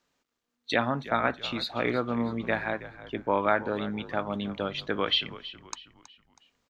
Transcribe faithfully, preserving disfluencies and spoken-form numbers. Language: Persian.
جهان فقط چیزهایی را به ما می‌دهد که باور داریم می‌توانیم داشته باشیم.